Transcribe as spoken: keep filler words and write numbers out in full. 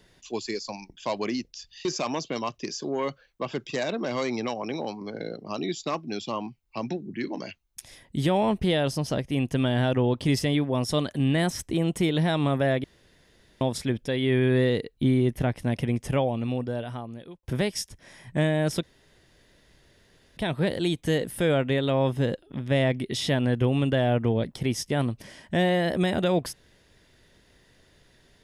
får se som favorit tillsammans med Mattis. Och varför Pierre är med har jag ingen aning om. Han är ju snabb nu så han, han borde ju vara med. Ja, Pierre som sagt inte med här då. Christian Johansson näst in till hemmaväg. Avslutar ju i trakterna kring Tranemo där han är uppväxt. Eh, så kanske lite fördel av vägkännedom där då Christian. Eh, men det också